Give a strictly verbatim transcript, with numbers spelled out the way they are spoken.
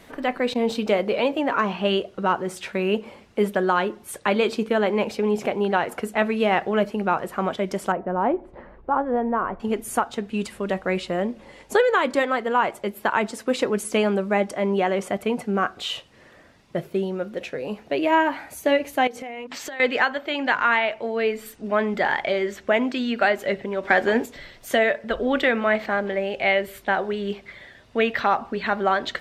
The decoration she did. The only thing that I hate about this tree is the lights. I literally feel like next year we need to get new lights, because every year all I think about is how much I dislike the lights. But other than that, I think it's such a beautiful decoration. It's not even that I don't like the lights, it's that I just wish it would stay on the red and yellow setting to match the theme of the tree. But yeah, so exciting. So the other thing that I always wonder is, when do you guys open your presents? So the order in my family is that we wake up, we have lunch,